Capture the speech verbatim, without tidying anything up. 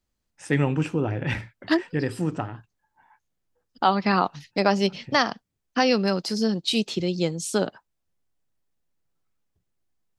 形容不出来的，有点复杂。好，OK，好，没关系。OK，那它有没有就是很具体的颜色？